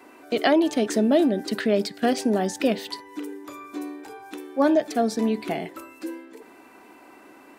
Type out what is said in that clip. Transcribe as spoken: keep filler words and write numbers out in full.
It only takes a moment to create a personalised gift, one that tells them you care.